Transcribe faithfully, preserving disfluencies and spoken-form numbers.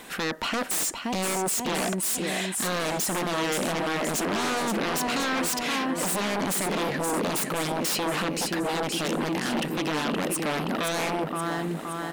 for pets, pets and spirits. And spirits. Um, so whether your animal is alive or is passed, Zen is somebody who is going to help you communicate with them to figure out what's going on. on, on.